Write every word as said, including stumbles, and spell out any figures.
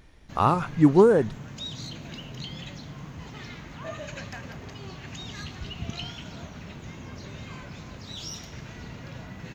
Ah, you would.